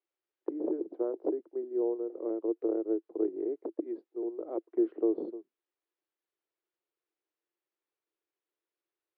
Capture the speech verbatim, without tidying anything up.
Dieses zwanzig Millionen Euro teure Projekt ist nun abgeschlossen.